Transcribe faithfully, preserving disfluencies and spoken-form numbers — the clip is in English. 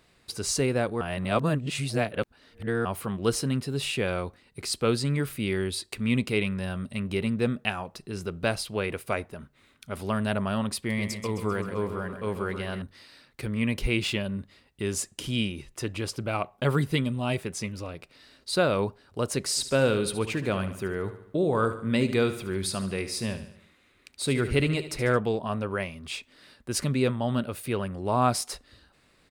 to say that word. And I'm going to use that from listening to the show. Exposing your fears, communicating them, and getting them out is the best way to fight them. I've learned that in my own experience over and over and over again. Communication is key to just about everything in life, it seems like. So let's expose what you're going through or may go through someday soon. So you're hitting it terrible on the range. This can be a moment of feeling lost,